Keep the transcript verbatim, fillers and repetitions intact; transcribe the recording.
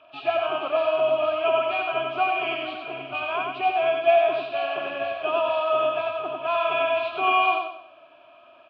شبم رویای من تویی منم که نوشته دادم مشکوم